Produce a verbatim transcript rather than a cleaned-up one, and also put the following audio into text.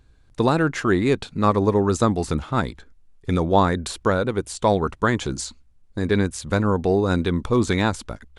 The latter tree it not a little resembles in height, in the wide spread of its stalwart branches, and in its venerable and imposing aspect.